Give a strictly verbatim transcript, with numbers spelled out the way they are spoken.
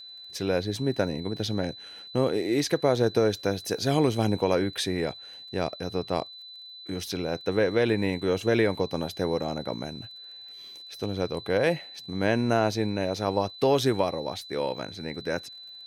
Silleen siis mitä niinku, mitä se meidän? No iskä pääsee töistä ja se, se haluaisi vähän niinku olla yksin ja, ja, ja tota, just silleen, että veli niinku, jos veli on kotona, sitten ei voida ainakaan mennä. Sitten oli se, että okei, sitten me mennään sinne ja se avaa tosi varovasti oven. Se niinku, tiedät,